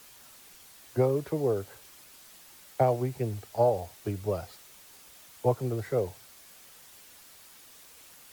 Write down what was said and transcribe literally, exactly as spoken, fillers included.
go to work, how we can all be blessed. Welcome to the show.